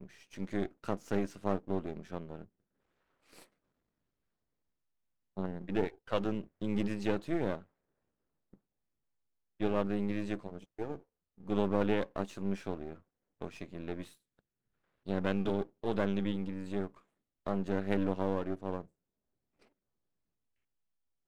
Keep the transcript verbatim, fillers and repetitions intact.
çıkmış. Çünkü katsayısı farklı oluyormuş onların. Aynen. Bir de kadın İngilizce atıyor ya. Diyorlarda İngilizce konuşuyor. Globale açılmış oluyor. O şekilde biz. Yani bende o, o denli bir İngilizce yok. Anca hello how are you falan.